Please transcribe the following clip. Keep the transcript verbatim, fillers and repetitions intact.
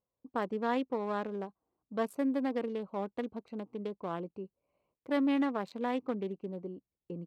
പതിവായി പോവാറുള്ള ബസന്ത് നഗറിലെ ഹോട്ടൽ ഭക്ഷണത്തിന്റെ ക്വാളിറ്റി ക്രമേണ വഷളായിക്കൊണ്ടിരിക്കുന്നതിൽ എനിക്ക്